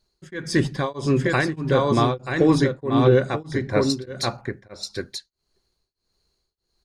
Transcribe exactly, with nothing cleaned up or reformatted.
vierzigtausendeinhundert Mal pro Sekunde abgetastet.